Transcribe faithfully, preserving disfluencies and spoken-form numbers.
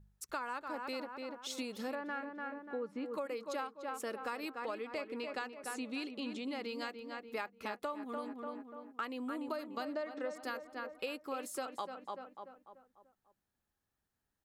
काळा खातीर श्रीधरनान कोझिकोडेच्या सरकारी पॉलिटेक्निकात सिव्हिल इंजिनियरिंगात व्याख्यातो म्हणून आणि मुंबई बंदर ट्रस्टात एक वर्ष